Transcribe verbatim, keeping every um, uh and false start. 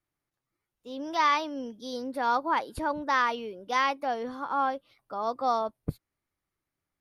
點解唔見左葵涌大園街對開嗰個